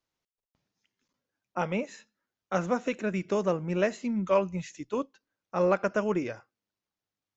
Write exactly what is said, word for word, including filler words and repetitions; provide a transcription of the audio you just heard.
A més, es va fer creditor del mil·lèsim gol d'Institut en la categoria.